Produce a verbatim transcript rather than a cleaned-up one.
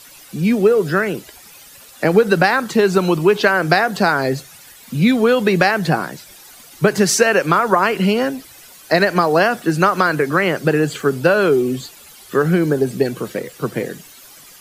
you will drink. And with the baptism with which I am baptized, you will be baptized. But to sit at my right hand and at my left is not mine to grant, but it is for those for whom it has been prepared.